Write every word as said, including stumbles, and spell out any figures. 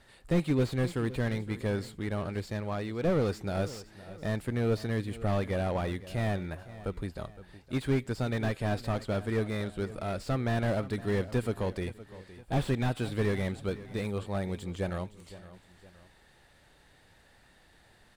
Thank you, listeners, for returning, because we don't understand why you would ever listen to us. And for new listeners, you should probably get out why you can, but please don't. Each week, the Sunday Nightcast talks about video games with uh, some manner of degree of difficulty. Actually, not just video games, but the English language in general.